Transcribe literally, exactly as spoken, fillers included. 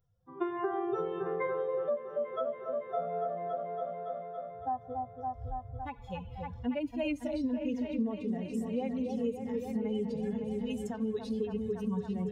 Thank you. I'm going to play a section of keys which are modulated. So the only key is F major. Please tell me which key is modulated.